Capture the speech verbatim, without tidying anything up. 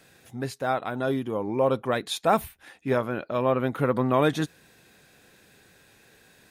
missed out. I know you do a lot of great stuff. You have a, a lot of incredible knowledge.